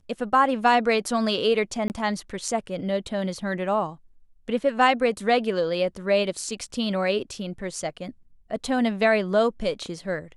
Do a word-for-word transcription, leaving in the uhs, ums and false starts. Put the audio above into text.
If a body vibrates only eight or ten times per second, no tone is heard at all. But if it vibrates regularly at the rate of sixteen or eighteen per second, a tone of very low pitch is heard.